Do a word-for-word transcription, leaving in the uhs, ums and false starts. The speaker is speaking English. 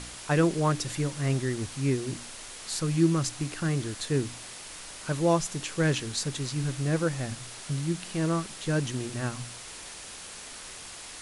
I don't want to feel angry with you, so you must be kinder too. I've lost a treasure such as you have never had, and you cannot judge me now.